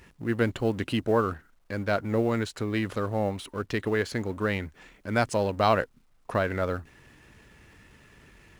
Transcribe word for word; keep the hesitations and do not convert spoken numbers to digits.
We've been told to keep order, and that no one is to leave their homes or take away a single grain, and that's all about it," cried another.